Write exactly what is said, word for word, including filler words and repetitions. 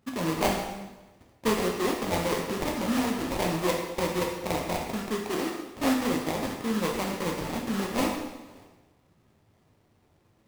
Thưa người dân, từ thời cũ của Hà Nội từ trước đến nay bị giành giật ở việc cải tạo chung cư cũ, thay đổi tái định cư người dân ở đó như khác.